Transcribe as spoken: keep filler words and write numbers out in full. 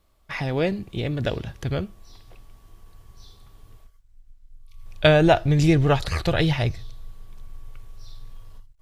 حيوان يا اما دولة. تمام. آه لا، من غير، براحتك اختار اي حاجة.